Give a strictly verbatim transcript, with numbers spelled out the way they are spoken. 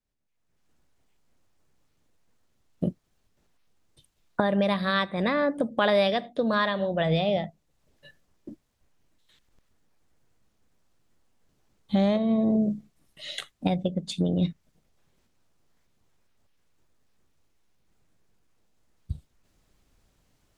और मेरा हाथ है ना, तो पड़ जाएगा तो तुम्हारा मुंह बढ़ जाएगा। हाँ, ऐसे कुछ नहीं है।